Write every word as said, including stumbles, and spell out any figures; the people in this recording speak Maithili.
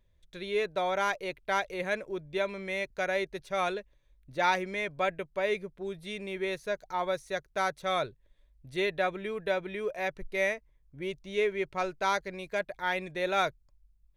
राष्ट्रीय दौरा एकटा एहन उद्यममे करैत छल जाहिमे बड्ड पैघ पूँजी निवेशक आवश्यकता छल जे डब्ल्यूडब्ल्यूएफकेँ वित्तीय विफलताक निकट आनि देलक।